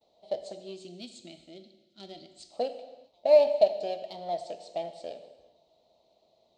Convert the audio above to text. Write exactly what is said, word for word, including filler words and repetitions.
benefits of using this method are that it's quick, very effective and less expensive.